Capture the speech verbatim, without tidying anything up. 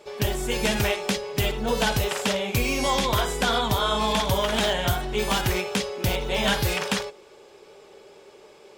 Persígueme, desnúdate, seguimos hasta abajo. Actívate, menéate.